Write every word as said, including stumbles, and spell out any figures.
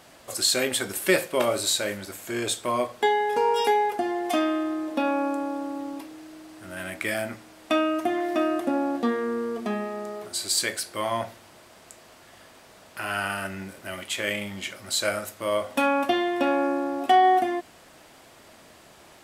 of the same. So the fifth bar is the same as the first bar, and then again that's the sixth bar, and then we change on the seventh bar.